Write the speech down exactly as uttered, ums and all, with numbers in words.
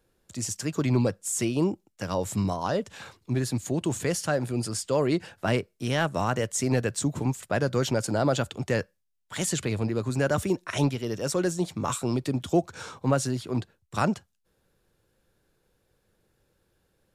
dieses Trikot die Nummer zehn drauf malt und wir das im Foto festhalten für unsere Story, weil er war der Zehner der Zukunft bei der deutschen Nationalmannschaft und der Pressesprecher von Leverkusen, der hat auf ihn eingeredet. Er soll das nicht machen mit dem Druck und was weiß ich. Und Brandt